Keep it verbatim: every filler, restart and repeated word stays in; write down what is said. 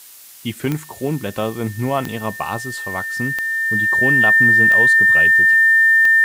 Die fünf Kronblätter sind nur an ihrer Basis verwachsen und die Kronlappen sind ausgebreitet.